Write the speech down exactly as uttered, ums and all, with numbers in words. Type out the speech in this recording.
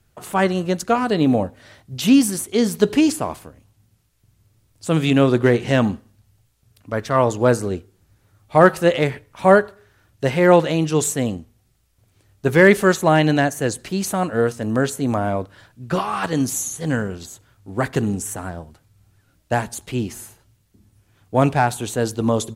fighting against God anymore. Jesus is the peace offering. Some of you know the great hymn by Charles Wesley. Hark the, hark the herald angels sing. The very first line in that says, peace on earth and mercy mild, God and sinners reconciled. That's peace. One pastor says the most